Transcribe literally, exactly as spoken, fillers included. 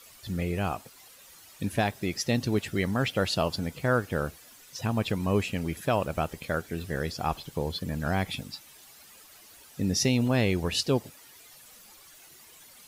is made up. In fact, the extent to which we immersed ourselves in the character is how much emotion we felt about the character's various obstacles and interactions. In the same way, we're still